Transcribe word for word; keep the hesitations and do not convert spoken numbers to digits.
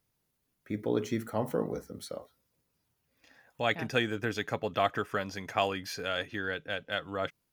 people achieve comfort with themselves. Well, I can tell you that there's a couple doctor friends and colleagues uh, here at, at, at Rush